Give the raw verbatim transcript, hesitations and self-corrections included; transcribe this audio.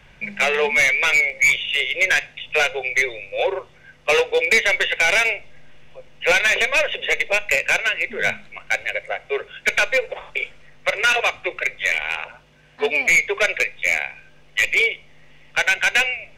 Kalau memang gizi ini nanti setelah Gongde umur, kalau Gongde sampai sekarang celana S M A masih bisa dipakai karena gitu dah makannya teratur. Tetapi pernah waktu kerja, Gongde okay. itu kan kerja. Jadi kadang-kadang